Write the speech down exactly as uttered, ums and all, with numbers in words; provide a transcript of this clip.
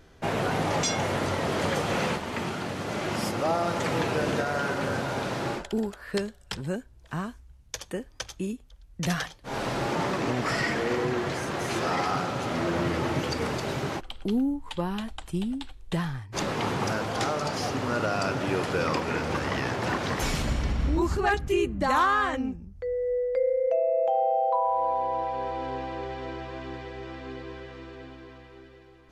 U H V A T I dan. Uhvati dan. Na talasima Radio Beograda jedan. Uhvati dan.